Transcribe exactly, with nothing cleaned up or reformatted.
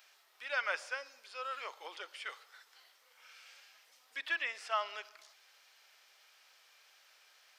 Bilemezsen bir zararı yok, olacak bir şey yok. Bütün insanlık